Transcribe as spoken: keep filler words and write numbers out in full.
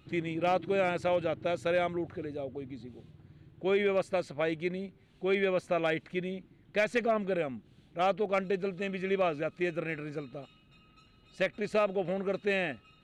थी नहीं। रात को ऐसा हो जाता है सरेआम लूट के ले जाओ कोई किसी को, कोई व्यवस्था सफाई की नहीं, कोई व्यवस्था लाइट की नहीं। कैसे काम करें हम? रात को घंटे चलते हैं, बिजली भाग जाती है, जनरेटर नहीं चलता। सेक्रेटरी साहब को फ़ोन करते हैं,